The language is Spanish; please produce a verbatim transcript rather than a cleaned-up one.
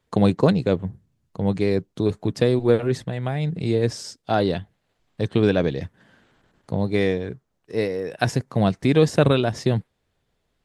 como icónica, po. Como que tú escucháis Where is My Mind y es, ah, ya, el club de la pelea. Como que eh, haces como al tiro esa relación.